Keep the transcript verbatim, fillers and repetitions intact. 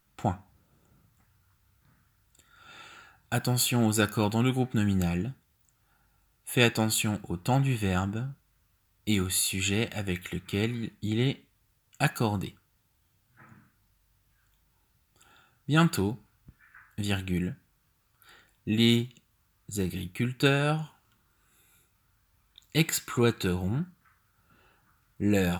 Point. Attention aux accords dans le groupe nominal. Fais attention au temps du verbe et au sujet avec lequel il est accordé. Bientôt, virgule, les agriculteurs exploiteront leurs